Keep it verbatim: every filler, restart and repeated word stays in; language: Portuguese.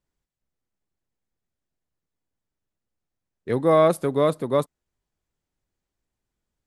Eu gosto, eu gosto, eu gosto.